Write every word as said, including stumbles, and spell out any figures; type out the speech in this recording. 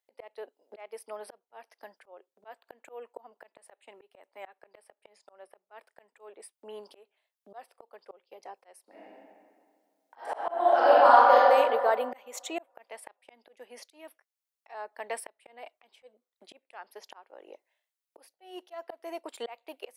that that is known as a birth control. Birth control को हम contraception भी कहते हैं. Contraception is known as a birth control. इस mean के birth को control किया जाता है इसमें. अगर बात करते हैं regarding the history of contraception, तो जो history of uh, contraception है ancient Egypt time से start हो रही है. उसमें ये क्या करते थे, कुछ लैक्टिक